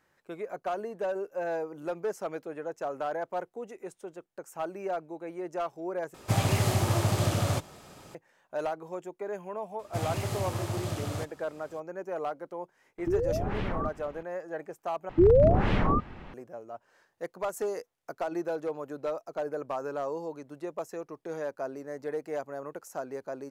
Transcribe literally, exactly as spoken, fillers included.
क्योंकि अकाली दल लंबे समय तो जिहड़ा चलदा आ रहा, पर कुछ इस तो टकसाली आगू कहिए जां होर ऐसे अलग हो चुके ने। हुण वो अलग तो अपनी पूरी इंप्लीमेंट करना चाहते हैं तो अलग तो इसका जश्न भी मनाना चाहते हैं, जानी कि स्थापना अकाली दल का। एक पासे अकाली दल जो मौजूदा अकाली दल बादल आ वो होगी, दूजे पासे वो टुटे हुए अकाली ने जिहड़े कि अपने आप नूं टकसाली अकाली